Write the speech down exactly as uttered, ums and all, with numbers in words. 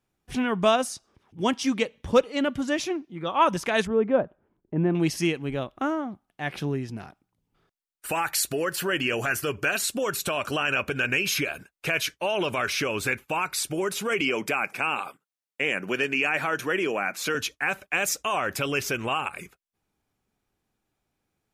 or buzz. Once you get put in a position, you go, oh, this guy's really good. And then we see it and we go, oh, actually he's not. Fox Sports Radio has the best sports talk lineup in the nation. Catch all of our shows at fox sports radio dot com. And within the iHeartRadio app, search F S R to listen live.